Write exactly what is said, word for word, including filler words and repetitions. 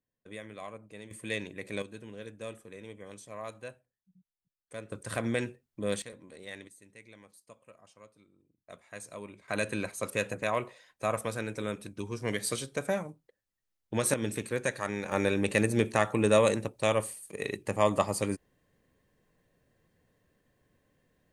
بيعمل عرض جانبي فلاني، لكن لو اديته من غير الدواء الفلاني ما بيعملش العرض ده. فانت بتخمن بش- يعني باستنتاج لما تستقرأ عشرات الابحاث او الحالات اللي حصل فيها تفاعل، تعرف مثلا انت لما بتديهوش ما بيحصلش التفاعل. ومثلا من فكرتك عن عن الميكانيزم بتاع كل دواء، انت بتعرف التفاعل ده حصل ازاي.